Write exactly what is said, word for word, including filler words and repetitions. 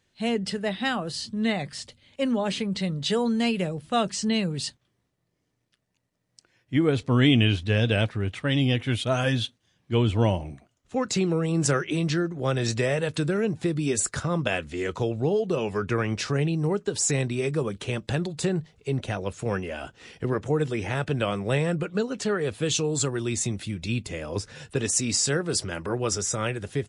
head to the House next. In Washington, Jill Nato, Fox News. U S Marine is dead after a training exercise goes wrong. Fourteen Marines are injured. One is dead after their amphibious combat vehicle rolled over during training north of San Diego at Camp Pendleton in California. It reportedly happened on land, but military officials are releasing few details. The deceased service member was assigned to the